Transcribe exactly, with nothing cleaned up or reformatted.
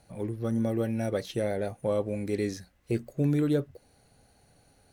oluvannyuma lwa Nnaabakyala wa Bungereza. Ekkuumiro lya